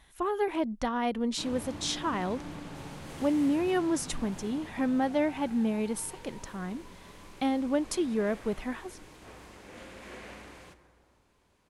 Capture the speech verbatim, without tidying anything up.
father had died when she was a child. When Miriam was twenty, her mother had married a second time and went to Europe with her husband.